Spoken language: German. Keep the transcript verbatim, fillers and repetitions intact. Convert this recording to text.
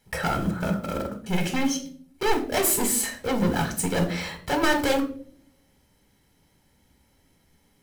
kann. Wirklich? Ja, es ist in den achtzigern. Der Mann denkt